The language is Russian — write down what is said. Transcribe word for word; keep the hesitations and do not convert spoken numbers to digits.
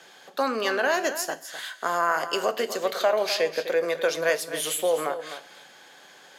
Кто мне нравится, а, и вот эти вот хорошие, которые мне тоже нравятся, безусловно,